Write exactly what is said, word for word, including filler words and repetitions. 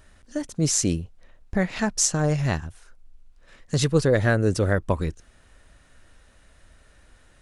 Let me see. Perhaps I have. And she put her hand into her pocket.